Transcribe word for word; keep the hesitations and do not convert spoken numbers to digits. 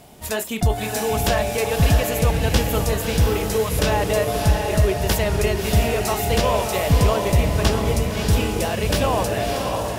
Svensk hiphop lite råsäker. Jag dricker sen slocknat ut som tändstickor i blåsväder. Det skiter sämre än det leva, stäng av det. Jag är med pimpen ungen i Ikea, reklamen.